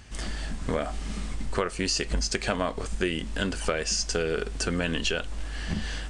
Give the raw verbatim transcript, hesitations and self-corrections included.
well, quite a few seconds to come up with the interface to, to manage it.